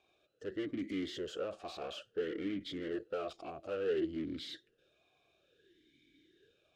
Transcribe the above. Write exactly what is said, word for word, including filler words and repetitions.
The publications offices were originally based in Beverly Hills.